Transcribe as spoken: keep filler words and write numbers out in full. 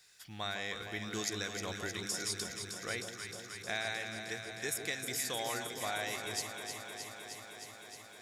my Windows eleven operating system, right? And this can be solved by